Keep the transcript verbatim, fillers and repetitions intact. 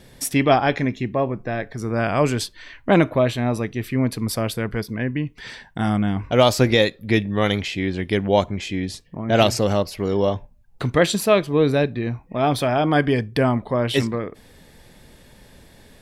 But I couldn't keep up with that because of that. I was just random question. I was like, if you went to a massage therapist, maybe. I don't know. I'd also get good running shoes or good walking shoes. Walking that shoes. Also helps really well. Compression socks, what does that do? Well, I'm sorry, that might be a dumb question, it's, but